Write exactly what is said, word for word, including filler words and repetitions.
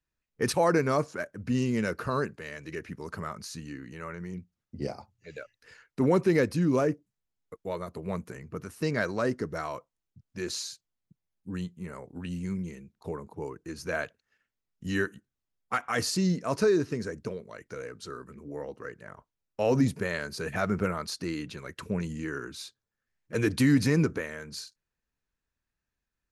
it's hard enough being in a current band to get people to come out and see you. You know what I mean? Yeah. And, uh, the one thing I do like, well, not the one thing, but the thing I like about this re, you know, reunion, quote unquote, is that you're, I, I see, I'll tell you the things I don't like that I observe in the world right now. All these bands that haven't been on stage in like twenty years, and the dudes in the bands